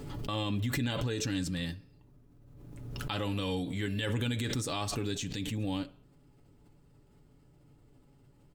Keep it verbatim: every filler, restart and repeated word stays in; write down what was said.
Um, you cannot play a trans man. I don't know. You're never going to get this Oscar that you think you want.